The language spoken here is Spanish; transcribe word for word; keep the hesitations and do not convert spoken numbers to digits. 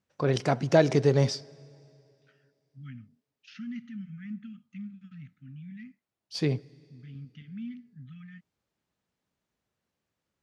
con el capital que tenés? Bueno, yo en este momento tengo disponible Sí. veinte mil dólares